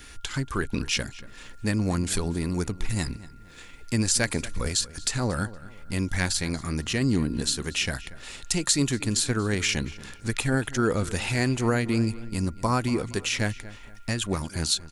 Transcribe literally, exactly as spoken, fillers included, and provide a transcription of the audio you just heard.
typewritten check, then one filled in with a pen. In the second place, a teller, in passing on the genuineness of a check, takes into consideration the character of the handwriting in the body of the check as well as